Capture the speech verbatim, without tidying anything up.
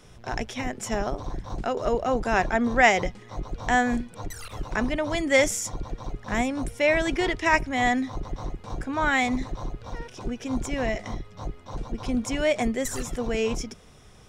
Uh, I can't tell. Oh, oh, oh god, I'm red. Um, I'm gonna win this. I'm fairly good at Pac-Man. Come on. We can do it. We can do it, and this is the way to do